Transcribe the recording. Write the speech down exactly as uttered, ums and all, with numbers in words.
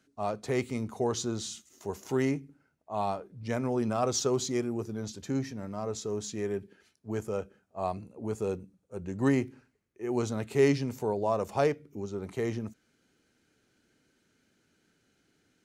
uh, taking courses for free, uh, generally not associated with an institution or not associated with a, um, with a, a degree. It was an occasion for a lot of hype. It was an occasion